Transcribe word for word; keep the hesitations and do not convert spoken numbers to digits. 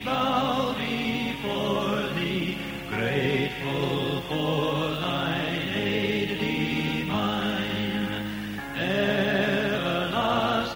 Bow before thee, grateful for thine aid divine.